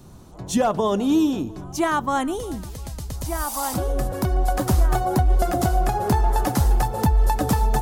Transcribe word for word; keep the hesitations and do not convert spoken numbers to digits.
جوانی جوانی جوانی